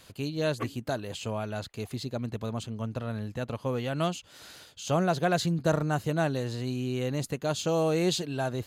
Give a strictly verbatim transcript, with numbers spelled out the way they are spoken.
Aquellas digitales o a las que físicamente podemos encontrar en el Teatro Jovellanos son las galas internacionales y en este caso es la